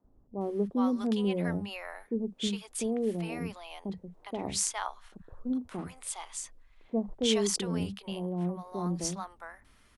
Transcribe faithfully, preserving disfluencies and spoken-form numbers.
While looking, While in, looking her in her mirror, she had seen fairyland and herself, a princess, just awakening from a long slumber.